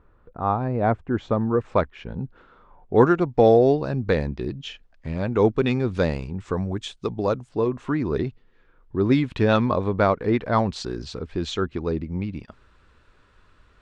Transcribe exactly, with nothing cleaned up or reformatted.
I, after some reflection, ordered a bowl and bandage, and opening a vein from which the blood flowed freely, relieved him of about eight ounces of his circulating medium.